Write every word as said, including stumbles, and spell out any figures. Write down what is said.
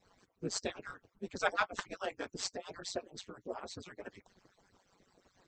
the standard, because I have a feeling that the standard settings for glasses are going to be